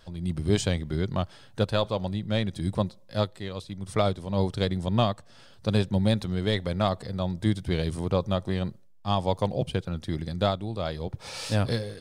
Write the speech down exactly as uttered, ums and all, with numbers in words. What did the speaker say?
die niet bewust zijn gebeurd. Maar dat helpt allemaal niet mee natuurlijk. Want elke keer als hij moet fluiten van een overtreding van N A C, dan is het momentum weer weg bij N A C. En dan duurt het weer even voordat N A C weer een aanval kan opzetten natuurlijk. En daar doelde hij op. Ja. Uh,